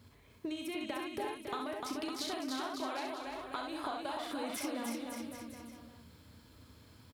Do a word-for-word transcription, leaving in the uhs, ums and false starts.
নিজের ডাক্তার আমার চিকিৎসা না করায় আমি হতাশ হয়েছিলাম।